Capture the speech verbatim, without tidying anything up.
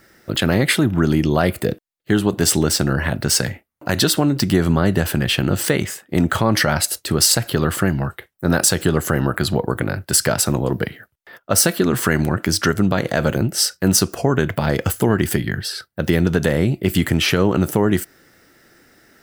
and I actually really liked it. Here's what this listener had to say. I just wanted to give my definition of faith in contrast to a secular framework. And that secular framework is what we're going to discuss in a little bit here. A secular framework is driven by evidence and supported by authority figures. At the end of the day, if you can show an authority